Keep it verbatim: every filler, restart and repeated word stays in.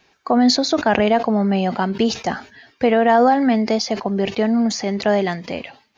Comenzó su carrera como mediocampista, pero gradualmente se convirtió en un centrodelantero.